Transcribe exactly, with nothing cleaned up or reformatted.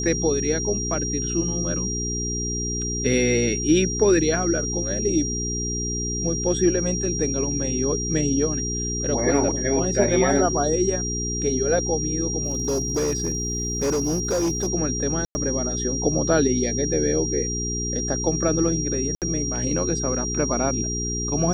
te podría compartir su número eh, y podrías hablar con él y muy posiblemente él tenga los mejillo- mejillones. Pero bueno, cuéntame con ese tema de la paella, que yo la he comido como dos veces, pero nunca he visto como el tema de la preparación como tal, y ya que te veo que estás comprando los ingredientes, me imagino que sabrás prepararla. ¿Cómo es